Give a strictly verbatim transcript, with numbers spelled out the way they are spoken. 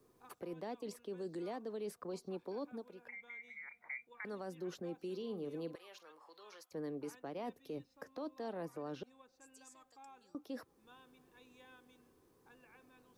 предательски выглядывали сквозь неплотно прикрепленное воздушное перине. В небрежном художественном беспорядке кто-то разложил десяток мелких